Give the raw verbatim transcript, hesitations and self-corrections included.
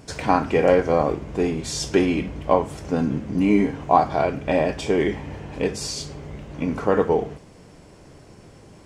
Can't get over the speed of the new iPad Air two. It's incredible.